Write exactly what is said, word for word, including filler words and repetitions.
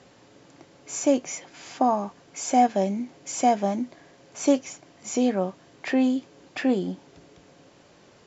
six four seven seven six zero three three